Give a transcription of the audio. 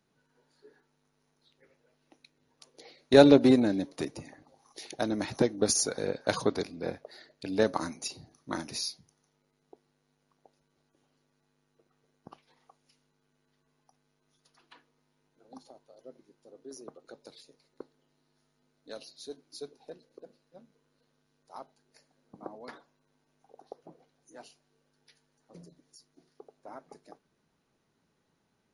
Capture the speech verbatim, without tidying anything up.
يلا بينا نبتدي. انا محتاج بس اخد اللاب عندي، معلش. لو ينفع تقربي الترابيزه يبقى كتر خيرك. يلا شد شد حلو. يلا تعبتك معوجه. يلا تعبتك.